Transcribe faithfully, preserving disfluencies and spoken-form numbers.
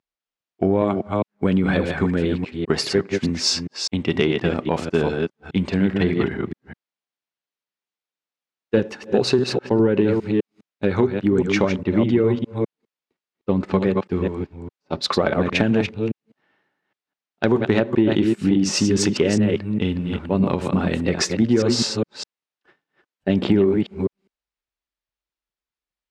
or how when you have to make restrictions in the data of the internal table. That was it already. I hope you enjoyed the video. Don't forget to subscribe my channel. I would be happy if we see us again in one of my next videos. Thank you.